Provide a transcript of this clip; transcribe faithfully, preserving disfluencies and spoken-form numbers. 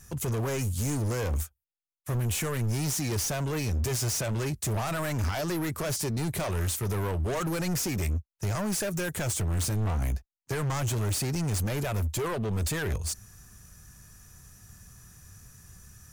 for the way you live. From ensuring easy assembly and disassembly to honoring highly requested new colors for their award-winning seating, they always have their customers in mind. Their modular seating is made out of durable materials